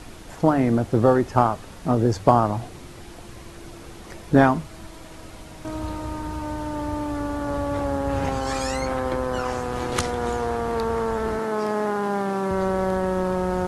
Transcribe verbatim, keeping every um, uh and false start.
flame at the very top of this bottle. Now,